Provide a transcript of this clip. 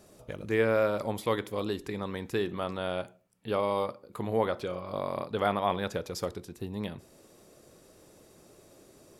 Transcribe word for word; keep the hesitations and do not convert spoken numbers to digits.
spelet. Det omslaget var lite innan min tid, men eh, jag kommer ihåg att jag, det var en av anledningarna till att jag sökte till tidningen.